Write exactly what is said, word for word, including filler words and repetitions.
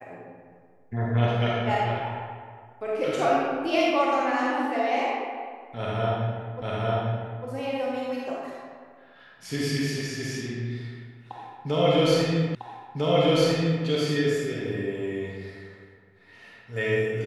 Ya está. Porque yo el día engordo nada más de ver, Ajá, pues, ajá. pues hoy es domingo y toca. Sí, sí, sí, sí, sí. No, yo sí, no, yo sí, yo sí, este, le,